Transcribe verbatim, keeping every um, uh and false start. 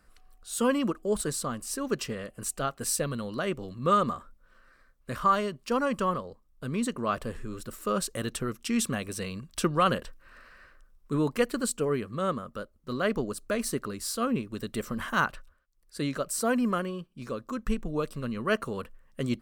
Sony would also sign Silverchair and start the seminal label Murmur. They hired John O'Donnell, a music writer who was the first editor of Juice magazine, to run it. We will get to the story of Murmur, but the label was basically Sony with a different hat. So you got Sony money, you got good people working on your record, and you